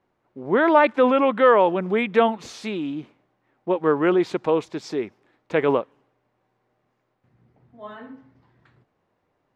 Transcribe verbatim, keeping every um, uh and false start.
We're like the little girl when we don't see what we're really supposed to see. Take a look. One.